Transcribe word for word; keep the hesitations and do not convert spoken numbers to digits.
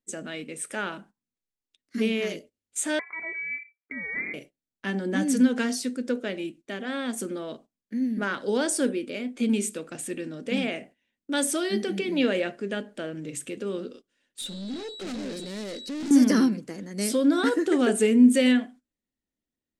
じゃないですか。はいはい。で、さあのう夏ん。の合宿とかに行ったら、その、うん。まあ、お遊びでテニスとかするのうん。で、まあ、そううんいううんう時にん。は役立ったんですけど、そうだったんですね。上う手じゃんん、みたいなね。その後は全然、